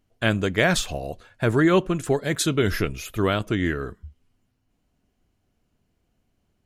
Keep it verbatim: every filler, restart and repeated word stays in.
and the Gas Hall have reopened for exhibitions throughout the year.